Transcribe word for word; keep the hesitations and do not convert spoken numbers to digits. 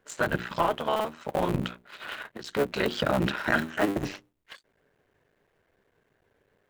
ist seine Frau drauf und ist glücklich und ja,